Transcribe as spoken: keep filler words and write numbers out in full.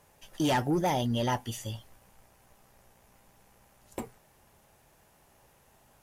y aguda en el ápice.